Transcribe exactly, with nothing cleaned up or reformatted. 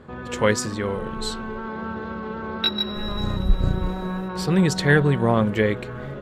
The choice is yours. Something is terribly wrong, Jake.